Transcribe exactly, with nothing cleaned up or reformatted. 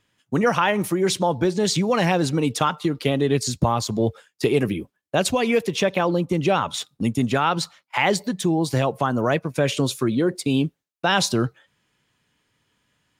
When you're hiring for your small business, you want to have as many top-tier candidates as possible to interview. That's why you have to check out LinkedIn Jobs. LinkedIn Jobs has the tools to help find the right professionals for your team faster.